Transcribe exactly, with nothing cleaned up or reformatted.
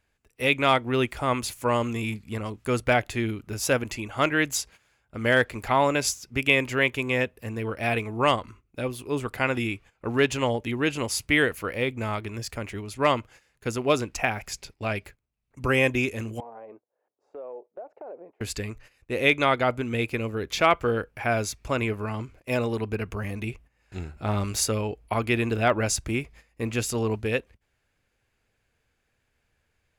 Eggnog really comes from the, you know, goes back to the seventeen hundreds. American colonists began drinking it, and they were adding rum. That was those were kind of the original the original spirit for eggnog in this country was rum, because it wasn't taxed like brandy and wine. So that's kind of interesting. The eggnog I've been making over at Chopper has plenty of rum and a little bit of brandy. Mm. Um, so I'll get into that recipe in just a little bit.